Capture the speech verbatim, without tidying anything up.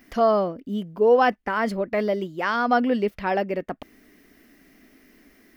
ಥೋ ಈ ಗೋವಾ ತಾಜ್ ಹೋಟೆಲಲ್ಲಿ ಯಾವಾಗ್ಲೂ ಲಿಫ್ಟ್ ಹಾಳಾಗಿರತ್ತಪ್ಪ.